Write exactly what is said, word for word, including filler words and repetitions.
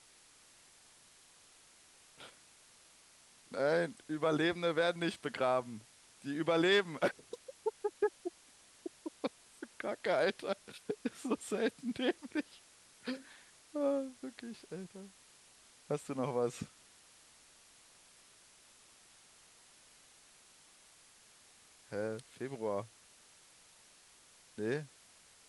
Nein, Überlebende werden nicht begraben. Die überleben. Kacke, Alter. Ist so selten dämlich. Ah, wirklich, Alter. Hast du noch was? Hä? Februar? Nee?